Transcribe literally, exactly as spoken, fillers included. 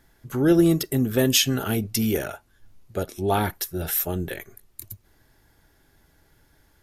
Brilliant invention idea, but lacked the funding.